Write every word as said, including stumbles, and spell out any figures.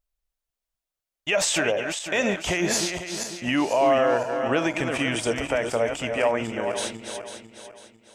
Yesterday, in case you are really confused at the fact that I keep yelling noise.